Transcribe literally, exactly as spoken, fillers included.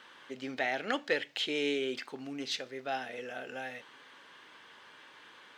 d'inverno perché il comune ci aveva la, la